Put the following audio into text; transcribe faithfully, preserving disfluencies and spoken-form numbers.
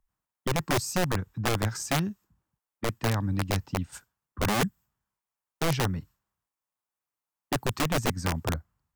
il est possible d'inverser les termes négatifs plus et jamais. Écoutez les exemples.